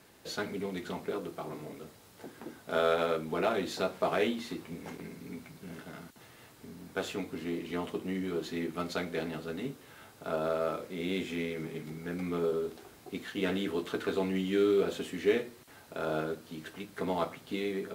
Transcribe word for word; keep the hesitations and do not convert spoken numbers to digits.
cinq millions d'exemplaires de par le monde. Euh, voilà, et ça, pareil, c'est une, une, une passion que j'ai entretenue ces vingt-cinq dernières années. Euh, et j'ai même euh, écrit un livre très très ennuyeux à ce sujet, euh, qui explique comment appliquer